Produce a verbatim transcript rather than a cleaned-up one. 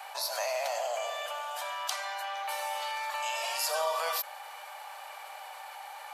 Man, he's over.